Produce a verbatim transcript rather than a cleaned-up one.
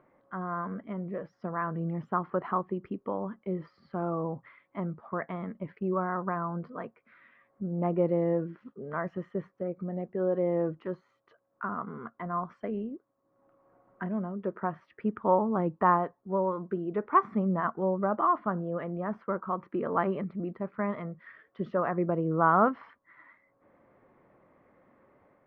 um, and just surrounding yourself with healthy people is so important. If you are around like negative, narcissistic, manipulative, just, um, and I'll say, I don't know, depressed people, like that will be depressing, that will rub off on you. And yes, we're called to be a light and to be different and to show everybody love.